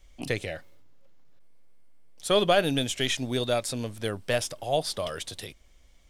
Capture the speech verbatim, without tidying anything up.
Take care. So the Biden administration wheeled out some of their best all-stars to take